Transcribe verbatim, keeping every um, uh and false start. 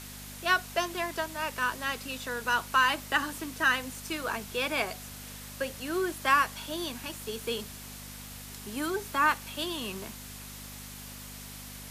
Yep, been there, done that, gotten that t-shirt about five thousand times too. I get it. But use that pain. Hi, Stacey. Use that pain